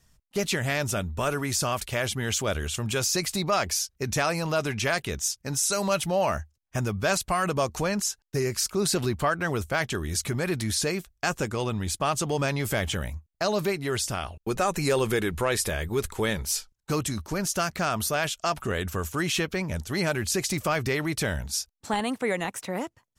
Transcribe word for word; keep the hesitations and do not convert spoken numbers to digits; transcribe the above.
Get your hands on buttery soft cashmere sweaters from just sixty bucks, Italian leather jackets, and so much more. And the best part about Quince, they exclusively partner with factories committed to safe, ethical, and responsible manufacturing. Elevate your style without the elevated price tag with Quince. Go to quince.com slash upgrade for free shipping and three sixty-five day returns. Planning for your next trip?